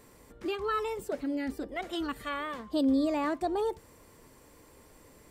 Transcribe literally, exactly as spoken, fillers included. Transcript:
เรียกว่าเล่นสุดทำงานสุดนั่นเองล่ะค่ะเห็นงี้แล้วจะไม่